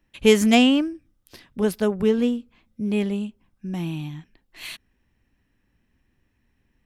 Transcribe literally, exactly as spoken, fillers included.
His name was the Willy-Nilly Man.